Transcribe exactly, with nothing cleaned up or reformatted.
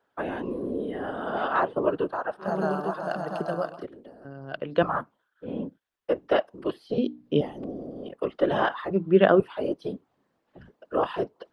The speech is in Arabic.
يعني عارفة برضه اتعرّفت على واحدة قبل كده وقت ال الجامعة، إمم. ابدأ بُصّي، يعني قُلت لها حاجة كبيرة أوي في حياتي، راحت